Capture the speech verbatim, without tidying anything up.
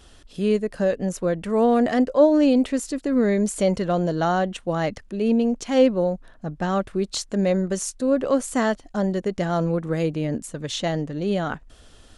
Here the curtains were drawn, and all the interest of the room centred on the large white gleaming table about which the members stood or sat under the downward radiance of a chandelier.